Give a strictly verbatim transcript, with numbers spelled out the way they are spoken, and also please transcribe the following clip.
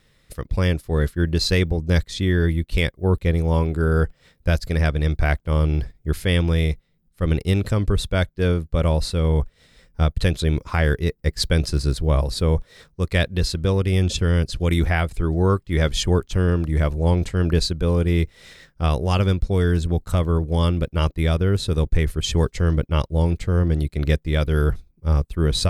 different plan for. If you're disabled next year, you can't work any longer, that's going to have an impact on your family from an income perspective, but also uh, potentially higher I- expenses as well. So look at disability insurance. What do you have through work? Do you have short-term? Do you have long-term disability? Uh, a lot of employers will cover one but not the other, so they'll pay for short-term but not long-term, and you can get the other uh, through a